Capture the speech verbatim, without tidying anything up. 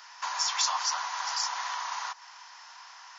It's your soft side.